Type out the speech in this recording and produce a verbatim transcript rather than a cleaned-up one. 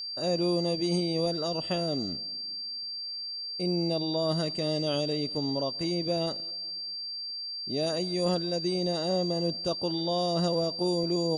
تسألون به والأرحام إن الله كان عليكم رقيبا. يا أيها الذين آمنوا اتقوا الله وقولوا